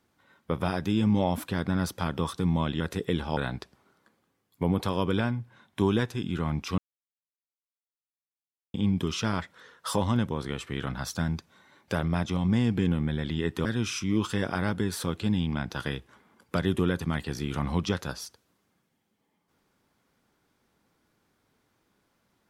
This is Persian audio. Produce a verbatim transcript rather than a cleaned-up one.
و وعده معاف کردن از پرداخت مالیات الحاقند و متقابلاً دولت ایران چون این دو شهر خواهان بازگشت به ایران هستند در مجامع بین‌المللی ادعای شیوخ عرب ساکن این منطقه برای دولت مرکزی ایران حجت است.